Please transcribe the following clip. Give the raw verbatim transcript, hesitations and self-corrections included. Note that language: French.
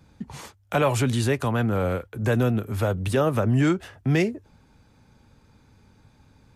Alors, je le disais quand même, euh, Danone va bien, va mieux, mais